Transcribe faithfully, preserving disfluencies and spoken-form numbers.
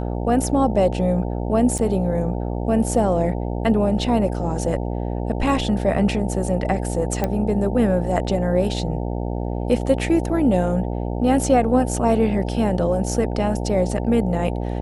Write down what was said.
one small bedroom, one sitting room, one cellar, and one china closet, a passion for entrances and exits having been the whim of that generation. If the truth were known, Nancy had once lighted her candle and slipped downstairs at midnight